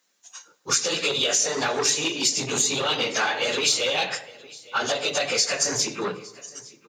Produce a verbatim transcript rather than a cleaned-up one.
Ustelkeria zen nagusi instituzioan eta herri xeheak aldaketak eskatzen zituen.